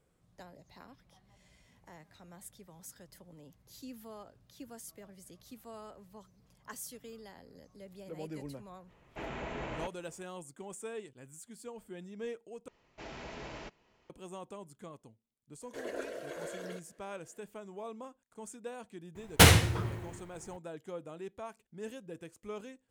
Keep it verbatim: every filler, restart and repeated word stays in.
dans le parc. Euh, comment est-ce qu'ils vont se retourner? Qui va, qui va superviser? Qui va, va assurer la, la, le bien-être le bon de tout le monde? Lors de la séance du conseil, la discussion fut animée autant que représentant du canton. De son côté, le conseiller municipal Stéphane Walma considère que l'idée de créer une consommation d'alcool dans les parcs mérite d'être explorée,